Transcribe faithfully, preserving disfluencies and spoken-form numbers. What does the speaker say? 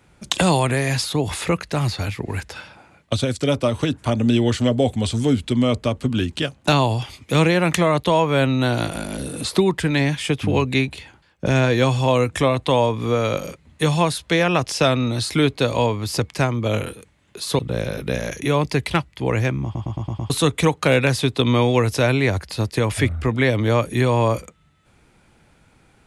Ja, det är så fruktansvärt roligt. Alltså efter detta skitpandemiår som vi har bakom oss och var ute och möta publiken. Ja, jag har redan klarat av en uh, stor turné, tjugotvå mm. gig. Uh, jag har klarat av... Uh, jag har spelat sedan slutet av september. Så det, det, jag har inte knappt varit hemma. Och så krockade det dessutom med årets älgjakt så att jag fick problem. Jag... jag